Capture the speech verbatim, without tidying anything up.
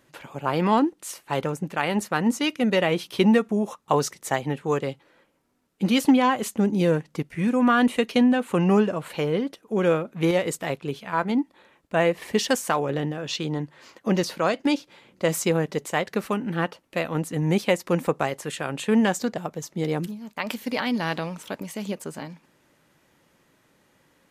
Frau Raimond zweitausenddreiundzwanzig im Bereich Kinderbuch ausgezeichnet wurde. In diesem Jahr ist nun ihr Debütroman für Kinder Von Null auf Held oder Wer ist eigentlich Armin bei Fischer-Sauerländer erschienen. Und es freut mich, dass sie heute Zeit gefunden hat, bei uns im Michaelsbund vorbeizuschauen. Schön, dass du da bist, Miriam. Ja, danke für die Einladung. Es freut mich sehr, hier zu sein.